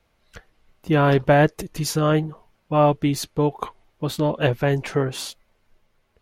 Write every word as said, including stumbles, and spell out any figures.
The iBet design, while bespoke, was not adventurous.